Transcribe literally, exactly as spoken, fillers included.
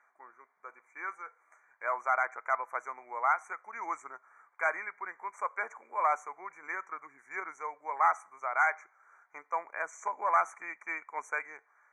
conjunto da defesa. É, o Zaratio acaba fazendo um golaço. É curioso, né? O Carille, por enquanto, só perde com golaço. É o gol de letra do Riveiros, é o golaço do Zaratio. Então, é só golaço que, que consegue